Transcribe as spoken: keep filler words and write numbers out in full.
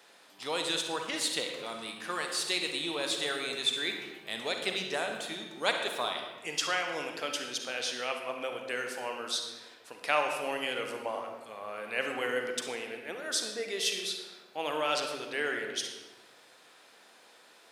joins us for his take on the current state of the U S dairy industry and what can be done to rectify it. In traveling the country this past year, I've, I've met with dairy farmers from California to Vermont uh, and everywhere in between. And, and there are some big issues on the horizon for the dairy industry.